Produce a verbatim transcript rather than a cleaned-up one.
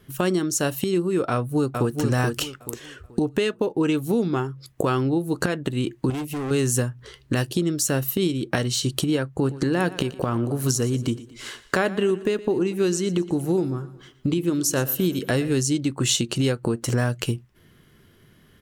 fanya msafiri huyo avue koti lake. Upepo ulivuma kwa nguvu kadri ulivyoweza, lakini msafiri alishikilia koti lake kwa nguvu zaidi. Kadri upepo ulivyozidi kuvuma, ndivyo msafiri alivyozidi kushikilia koti lake.